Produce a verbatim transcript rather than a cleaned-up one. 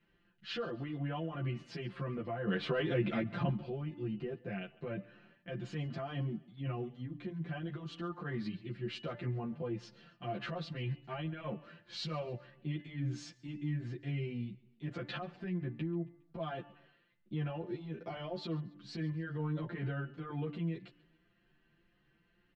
Sure, we, we all want to be safe from the virus, right? I, I completely get that. But at the same time, you know, you can kind of go stir crazy if you're stuck in one place. Uh, trust me, I know. So it is it is a it's a tough thing to do, but you know, I also sitting here going, okay, they're they're looking at